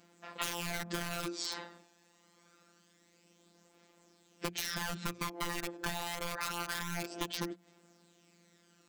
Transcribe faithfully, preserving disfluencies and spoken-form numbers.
does the truth of the Word of God, or how has the truth